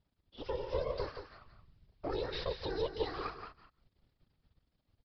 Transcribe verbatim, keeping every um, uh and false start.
真的，我要睡久一点。